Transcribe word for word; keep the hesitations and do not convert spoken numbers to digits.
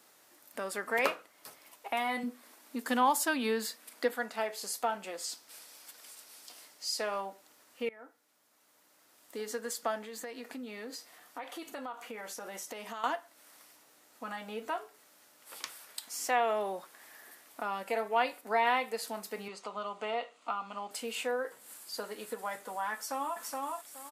Those are great. And you can also use different types of sponges. So here, these are the sponges that you can use. I keep them up here so they stay hot when I need them. So uh, get a white rag. This one's been used a little bit, um, an old t-shirt, so that you could wipe the wax off. off, off.